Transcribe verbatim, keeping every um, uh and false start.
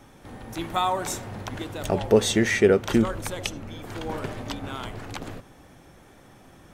Team Powers, you get that. I'll bust your shit up too. Starting section B four and B nine.